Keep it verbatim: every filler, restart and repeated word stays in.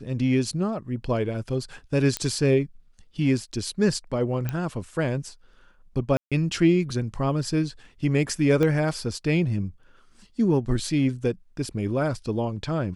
and he is not, replied Athos. That is to say, he is dismissed by one half of France, but by intrigues and promises he makes the other half sustain him. You will perceive that this may last a long time.